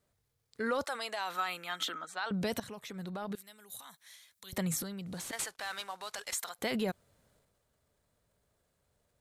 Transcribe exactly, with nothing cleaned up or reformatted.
לא תמיד אהבה העניין של מזל, בטח לא כשמדובר בבני מלוכה. ברית הנישואים מתבססת פעמים רבות על אסטרטגיה.